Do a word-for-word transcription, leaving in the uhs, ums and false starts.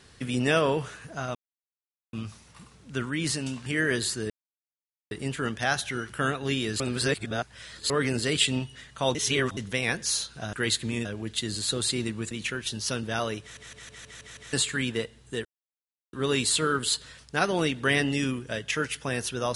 If you know, um, the reason here is the interim pastor currently is about an organization called Advance, uh, Grace Community, which is associated with the church in Sun Valley, ministry that, that really serves not only brand new uh, church plants, but also